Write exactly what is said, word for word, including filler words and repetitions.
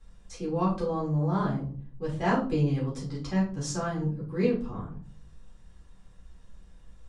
He walked along the line without being able to detect the sign agreed upon.